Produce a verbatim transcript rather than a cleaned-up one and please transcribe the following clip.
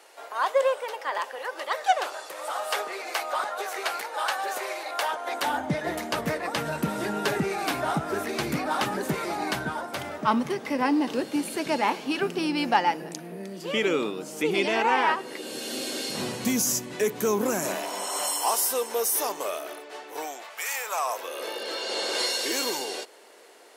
ආදරය කරන කලාකරුවෝ ගොඩක් වෙනවා. අමතක කරන්නේ නැතුව තිස් එක රෑ හිරු ටීවී බලන්න. හිරු සිහින රැක්. තිස් එක රෑ අසම සම රුමේලාව හිරු